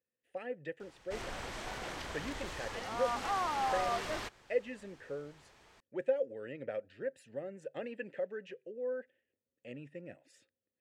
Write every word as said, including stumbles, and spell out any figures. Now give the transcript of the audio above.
five different spray colors, so you can tackle roots, crannies, edges, and curves without worrying about drips, runs, uneven coverage, or anything else.